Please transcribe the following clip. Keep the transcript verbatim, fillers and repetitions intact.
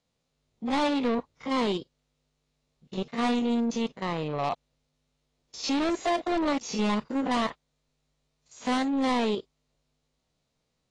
だいろっかい議会臨時会を城里町役場さんがい